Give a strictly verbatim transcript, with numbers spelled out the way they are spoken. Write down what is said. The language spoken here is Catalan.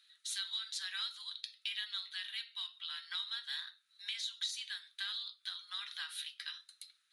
Segons Heròdot, eren el darrer poble nòmada més occidental del nord d'Àfrica.